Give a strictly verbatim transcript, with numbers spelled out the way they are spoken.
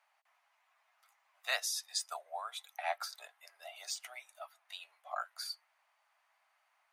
This is the worst accident in the history of theme parks.